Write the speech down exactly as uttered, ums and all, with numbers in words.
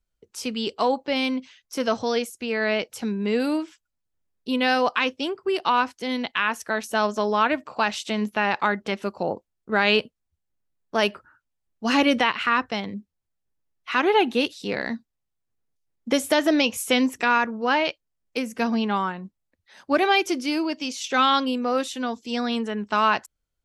to be open to the Holy Spirit to move. You know, I think we often ask ourselves a lot of questions that are difficult, right? Like, why did that happen? How did I get here? This doesn't make sense, God. What is going on? What am I to do with these strong emotional feelings and thoughts?